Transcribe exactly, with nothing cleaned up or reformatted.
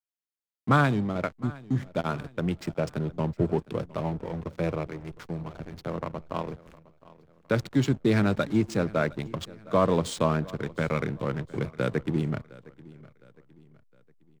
Mä en ymmärrä yhtään, että miksi tästä nyt on puhuttu, että onko, onko Ferrari Mick Schumacherin seuraava talli. Tästä kysyttiin häneltä itseltäänkin, koska Carlos Sainz, Ferrarin toinen kuljettaja, teki viime